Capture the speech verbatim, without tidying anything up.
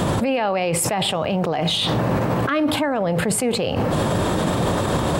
V O A Special English. I'm Carolyn Presutti.